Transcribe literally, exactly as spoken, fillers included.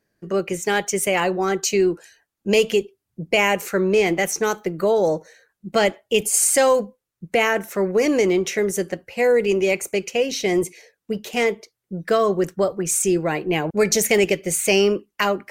The book is not to say I want to make it bad for men. That's not the goal. But it's so bad for women in terms of the parity and the expectations. We can't go with what we see right now. We're just going to get the same outcome